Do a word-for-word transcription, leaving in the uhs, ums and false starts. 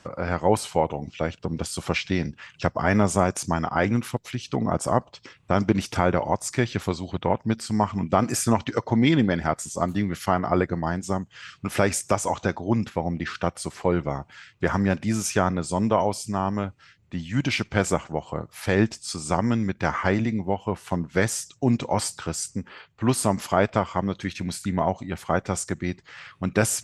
Herausforderungen, vielleicht um das zu verstehen. Ich habe einerseits meine eigenen Verpflichtungen als Abt, dann bin ich Teil der Ortskirche, versuche dort mitzumachen und dann ist noch die Ökumene mir ein Herzensanliegen, wir feiern alle gemeinsam und vielleicht ist das auch der Grund, warum die Stadt so voll war. Wir haben ja dieses Jahr eine Sonderausnahme. Die jüdische Pessachwoche fällt zusammen mit der Heiligen Woche von West- und Ostchristen. Plus am Freitag haben natürlich die Muslime auch ihr Freitagsgebet. Und das